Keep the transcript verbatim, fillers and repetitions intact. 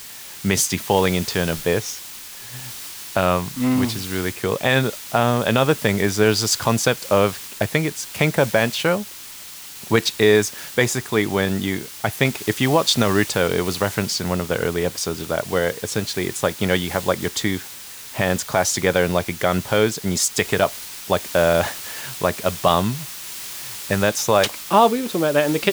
Misty falling into an abyss, um, mm. which is really cool. And uh, another thing is there's this concept of, I think it's Kenka Bansho, which is basically when you, I think if you watch Naruto, it was referenced in one of the early episodes of that, where essentially it's like, you know, you have like your two hands clasped together in like a gun pose and you stick it up like a, like a bum. And that's like... Oh, we were talking about that in the